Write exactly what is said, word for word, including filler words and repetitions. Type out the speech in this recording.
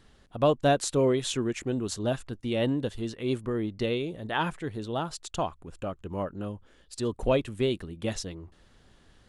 About that story, Sir Richmond was left at the end of his Avebury day, and after his last talk with Doctor Martineau, still quite vaguely guessing.